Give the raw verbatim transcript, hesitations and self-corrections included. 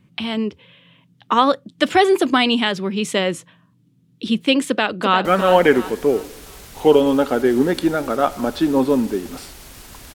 And all the presence of mind he has where he says, he thinks about God. 占われることを心の中でうめきながら待ち望んでいます。